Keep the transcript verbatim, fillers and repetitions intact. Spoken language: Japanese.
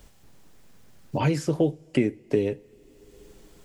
アイスホッケーって